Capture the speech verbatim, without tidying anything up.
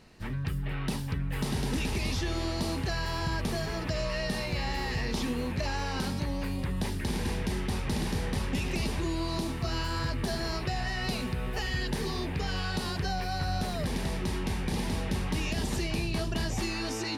E quem julga também é julgado, e quem culpa também é culpado. E assim o Brasil se